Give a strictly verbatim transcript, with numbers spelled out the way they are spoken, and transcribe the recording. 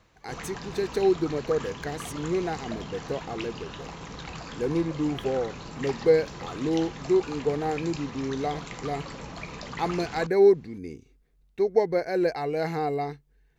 Atikutsetsewo dometɔ ɖeka si nyo na amegbetɔ ale gbegbe le nuɖuɖu vɔ megbe alo ɖo ŋgɔ na nuɖuɖu la la, ame aɖewo ɖunɛ. Togbɔ be ele alea hã la,